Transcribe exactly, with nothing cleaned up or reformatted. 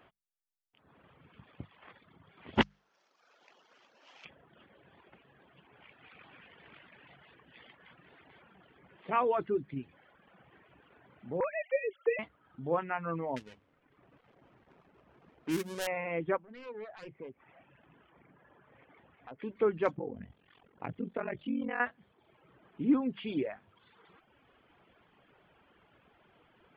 Ciao a tutti, buone feste, buon anno nuovo. In eh, giapponese Aisetsu, a tutto il Giappone, a tutta la Cina, Yunchia.